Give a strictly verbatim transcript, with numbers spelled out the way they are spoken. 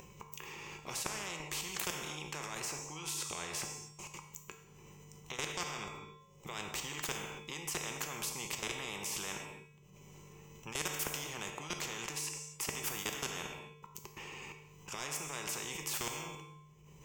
Og så er en pilgrim en, der rejser Guds rejse. Abraham var en pilgrim indtil ankomsten i Kanaans land, netop fordi han af Gud kaldtes til det forjættede land. Rejsen var altså ikke tvungen,